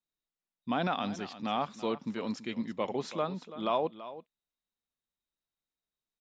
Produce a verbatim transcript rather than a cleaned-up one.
Meiner Ansicht nach sollten wir uns gegenüber Russland laut